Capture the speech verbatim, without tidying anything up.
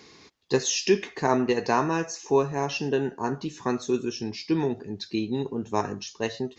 Das Stück kam der damals vorherrschenden antifranzösischen Stimmung entgegen und war entsprechend